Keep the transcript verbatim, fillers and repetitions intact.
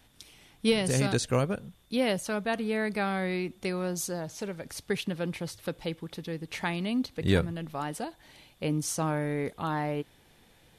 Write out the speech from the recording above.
Yeah, Is that so, how you describe it? Yeah, so about a year ago there was a sort of expression of interest for people to do the training to become yep. an advisor. And so I